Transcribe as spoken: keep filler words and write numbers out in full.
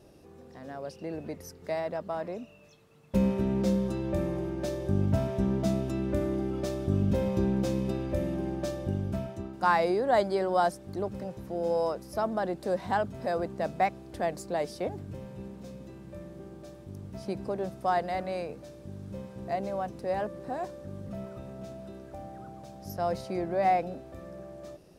And I was a little bit scared about him. Kayu Rangil was looking for somebody to help her with the back translation. She couldn't find any anyone to help her. So she rang